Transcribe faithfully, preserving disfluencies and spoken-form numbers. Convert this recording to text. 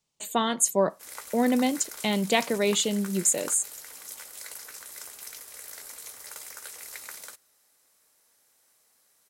fonts for ornament and decoration uses.